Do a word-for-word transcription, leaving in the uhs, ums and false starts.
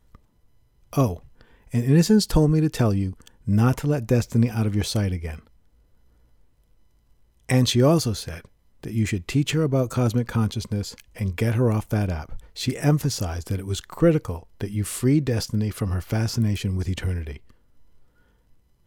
Oh, and Innocence told me to tell you not to let Destiny out of your sight again. And she also said that you should teach her about cosmic consciousness and get her off that app. She emphasized that it was critical that you free Destiny from her fascination with eternity.